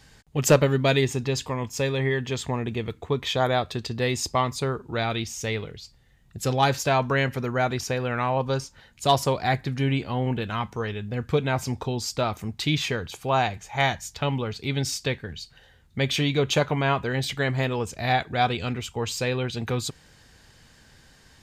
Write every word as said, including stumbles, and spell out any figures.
What's up, everybody? It's a Disgruntled Sailor here. Just wanted to give a quick shout out to today's sponsor, Rowdy Sailors. It's a lifestyle brand for the Rowdy Sailor and all of us. It's also active duty owned and operated. They're putting out some cool stuff from t-shirts, flags, hats, tumblers, even stickers. Make sure you go check them out. Their Instagram handle is at rowdy underscore sailors and go support